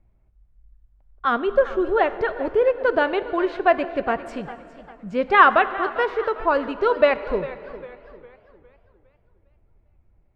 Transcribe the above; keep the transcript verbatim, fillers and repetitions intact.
আমি তো শুধু একটা অতিরিক্ত দামের পরিষেবা দেখতে পাচ্ছি, যেটা আবার প্রত্যাশিত ফল দিতেও ব্যর্থ।